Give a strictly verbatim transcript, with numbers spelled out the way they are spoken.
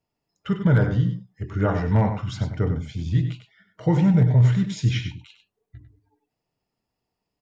Toute maladie, et plus largement tout symptôme physique, provient d'un conflit psychique.